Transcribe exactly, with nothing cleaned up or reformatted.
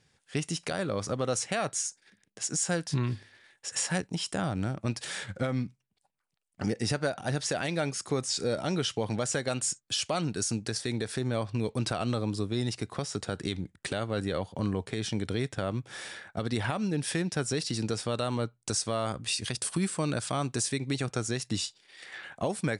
richtig geil aus. Aber das Herz, das ist halt, hm. das ist halt nicht da, ne? Und ähm, ich habe ja, ich habe es ja eingangs kurz äh, angesprochen, was ja ganz spannend ist und deswegen der Film ja auch nur unter anderem so wenig gekostet hat, eben klar, weil die auch on Location gedreht haben. Aber die haben den Film tatsächlich, und das war damals, das war, habe ich recht früh von erfahren, deswegen bin ich auch tatsächlich aufmerksam